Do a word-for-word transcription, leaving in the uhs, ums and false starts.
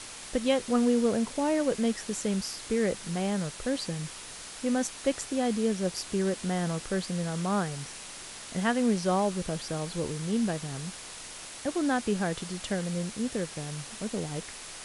But yet when we will inquire what makes the same spirit man or person, we must fix the ideas of spirit, man, or person in our minds, and having resolved with ourselves what we mean by them, it will not be hard to determine in either of them, or the like,